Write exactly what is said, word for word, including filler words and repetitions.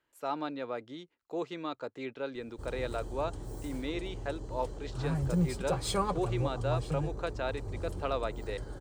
ಸಾಮಾನ್ಯವಾಗಿ ಕೋಹಿಮಾ ಕಥೀಡ್ರಲ್ ಎಂದು ಕರೆಯಲಾಗುವ the Mary help of Christians cathedral, ಕೋಹಿಮಾದ ಪ್ರಮುಖ ಚಾರಿತ್ರಿಕ ಸ್ಥಳವಾಗಿದೆ.